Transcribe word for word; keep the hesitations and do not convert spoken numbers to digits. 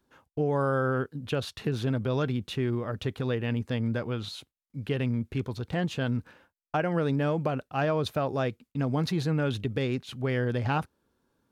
or just his inability to articulate anything that was getting people's attention. I don't really know, but I always felt like, you know, once he's in those debates where they have